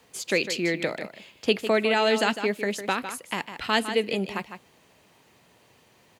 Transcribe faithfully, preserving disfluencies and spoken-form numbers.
straight to your door. Take forty dollars off your first box at positive impact